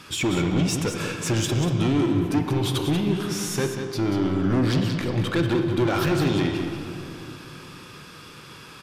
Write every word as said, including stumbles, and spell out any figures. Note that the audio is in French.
Socio-linguiste, c'est justement de déconstruire cette euh, logique, en tout cas de, de la révéler.